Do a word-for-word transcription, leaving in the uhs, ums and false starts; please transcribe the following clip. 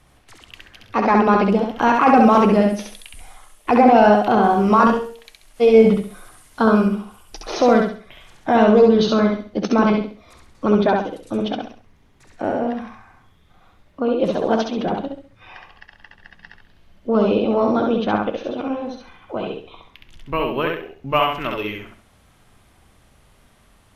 I got a modded gun. Uh, I got modded guns. I got a, a modded um sword, uh, roller sword. It's modded. Let me drop it. Let me drop it. Uh, wait, if it lets me drop it. Wait, it won't let me drop it for some reason. Wait. Bro, what? Bro, I'm finna leave.